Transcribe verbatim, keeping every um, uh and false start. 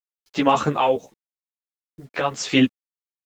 die machen auch ganz viel